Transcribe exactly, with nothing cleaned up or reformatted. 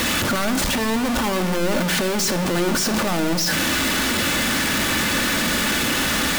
Garth turned upon her a face of blank surprise.